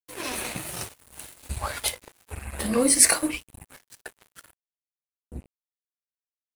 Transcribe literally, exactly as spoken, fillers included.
What? The noise is coming.